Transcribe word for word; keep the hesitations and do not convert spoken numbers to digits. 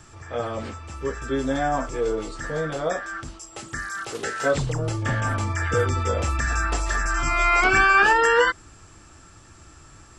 Um, what to do now is clean it up for the customer and ready to go.